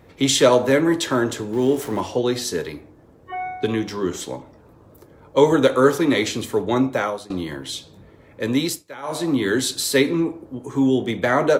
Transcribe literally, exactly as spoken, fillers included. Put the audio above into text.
He shall then return to rule from a holy city, the New Jerusalem, over the earthly nations for one thousand years. And these thousand years, Satan, who will be bound up